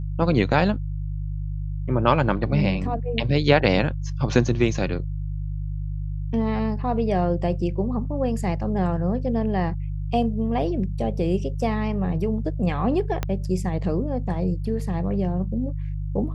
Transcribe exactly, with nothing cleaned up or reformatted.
Nó có nhiều cái lắm. Nhưng mà nó là nằm trong cái Ừ, hàng thôi bây em thấy giá rẻ đó, học sinh sinh viên xài được. à, thôi bây giờ tại chị cũng không có quen xài toner nữa cho nên là em lấy giùm cho chị cái chai mà dung tích nhỏ nhất á, để chị xài thử thôi, tại vì chưa xài bao giờ cũng cũng